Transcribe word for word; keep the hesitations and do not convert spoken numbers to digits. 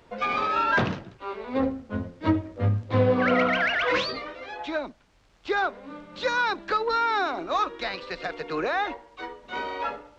Jump! Jump! Jump! Go on! All gangsters have to do that.